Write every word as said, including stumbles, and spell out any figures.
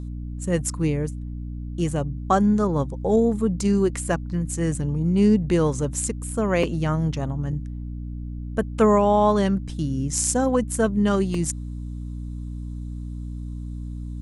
said Squeers, "is a bundle of overdue acceptances and renewed bills of six or eight young gentlemen. But they're all M Ps, so it's of no use